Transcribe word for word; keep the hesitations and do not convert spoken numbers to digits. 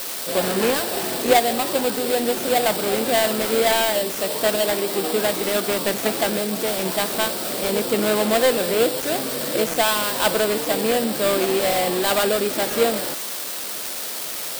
Economía y además, como tú bien decías, la provincia de Almería, el sector de la agricultura creo que perfectamente encaja en este nuevo modelo. De hecho, ese aprovechamiento y eh, la valorización